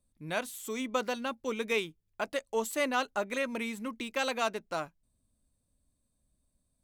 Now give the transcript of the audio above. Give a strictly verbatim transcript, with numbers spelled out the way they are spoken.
Nurse ਸੂਈ ਬਦਲਣਾ ਭੁੱਲ ਗਈ ਅਤੇ ਉਸੇ ਨਾਲ ਅਗਲੇ ਮਰੀਜ਼ ਨੂੰ ਟੀਕਾ ਲਗਾ ਦਿੱਤਾ।